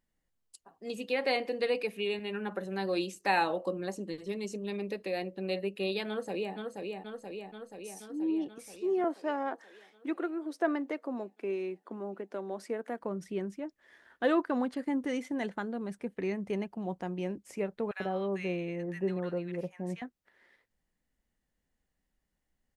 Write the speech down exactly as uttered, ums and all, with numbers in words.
Ni siquiera te da a entender de que Frieren era una persona egoísta o con malas intenciones, simplemente te da a entender de que ella no lo sabía, no lo sabía, no lo sabía, no lo sabía, no lo sabía, Sí, no lo sabía, sí, no o lo sabía, no lo sea, sabía, no lo yo creo sabía. que justamente como que, como que tomó cierta conciencia. Algo que mucha gente dice en el fandom es que Frieren tiene como también cierto grado de, de neurodivergencia.